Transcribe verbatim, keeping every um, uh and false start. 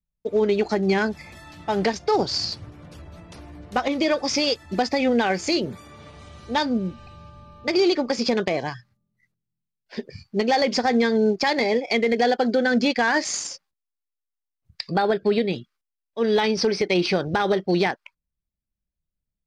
kukunin yung kanyang panggastos. Baka hindi raw kasi basta yung nursing. Nag, naglilikom kasi siya ng pera. Nagla-live sa kanyang channel and then naglalapag doon ng GCash. Bawal po yun eh. Online solicitation. Bawal po yan.